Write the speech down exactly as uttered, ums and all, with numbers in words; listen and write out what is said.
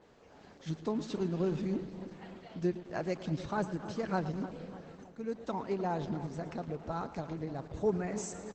Je tombe sur une revue de, avec une phrase de Pierre Rabhi, que le temps et l'âge ne vous accablent pas, car il est la promesse